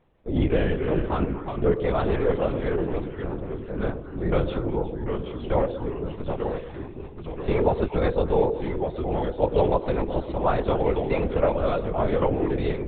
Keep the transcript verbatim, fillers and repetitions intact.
일에 한 열 개가 아니라 이런 식으로 시도할 수 있는 구조로 싱글버스 중에서도 어떤 것들은 커스터마이저블 띵스라고 해가지고 여러분들이